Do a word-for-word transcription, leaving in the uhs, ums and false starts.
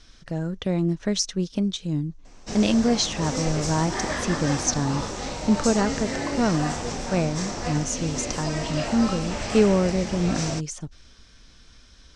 ago, during the first week in June, an English traveller arrived at Siebenstein and put up at the Krone, where, as he was tired and hungry, he ordered an early supper.